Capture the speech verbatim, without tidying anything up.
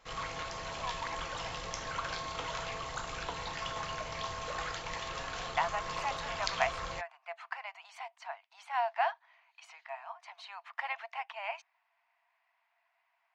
남한 이사철이라고 말씀드렸는데 북한에도 이사철, 이사가 있을까요? 잠시 후 북한을 부탁해.